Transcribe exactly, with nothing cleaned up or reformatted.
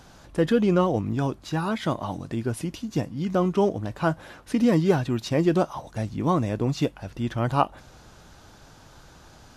在这里呢，我们要加上啊我的一个 C T 减一当中，我们来看 C T 减一啊，就是前一阶段啊我该遗忘哪些东西 ，F T 乘上它。